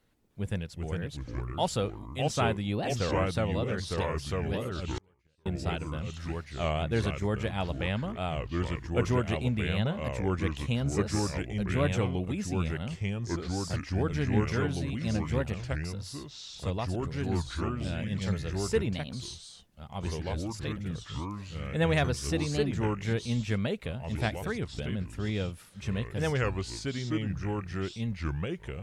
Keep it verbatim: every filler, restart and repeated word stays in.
within its borders. Within its borders. Also, inside also, the U S, there are several other states inside of them. Uh, there's a Georgia, Alabama, uh, there's a Georgia, a Georgia Indiana, a Georgia, Kansas, a Georgia, Louisiana, a Georgia, New Jersey, and a Georgia, Texas. So lots of Georgias uh, in terms of city names. Uh, obviously, that's the state of Georgia. And then we have a city named Georgia in Jamaica. In fact, three of them, and three of Jamaica. And then we have a city named Georgia in Jamaica.